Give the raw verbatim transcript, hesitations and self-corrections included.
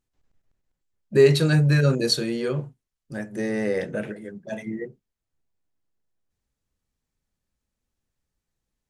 De hecho, no es de donde soy yo, no es de la región Caribe.